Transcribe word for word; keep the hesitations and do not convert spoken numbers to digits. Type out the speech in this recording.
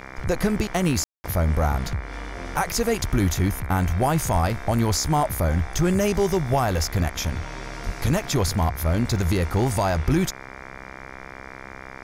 that can be any smartphone brand. Activate Bluetooth and Wi-Fi on your smartphone to enable the wireless connection. Connect your smartphone to the vehicle via Bluetooth